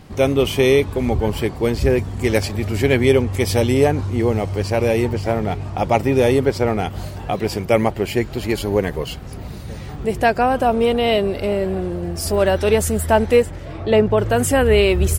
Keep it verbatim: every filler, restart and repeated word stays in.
dándose como consecuencia de que las instituciones vieron que salían y bueno, a pesar de ahí empezaron a, a partir de ahí empezaron a, a presentar más proyectos y eso es buena cosa. Destacaba también en, en su oratorio hace instantes la importancia de